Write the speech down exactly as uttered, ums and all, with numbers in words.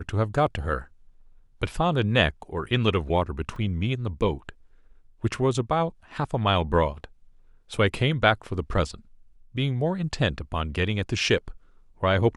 to have got to her, but found a neck or inlet of water between me and the boat, which was about half a mile broad. So I came back for the present, being more intent upon getting at the ship, where I hoped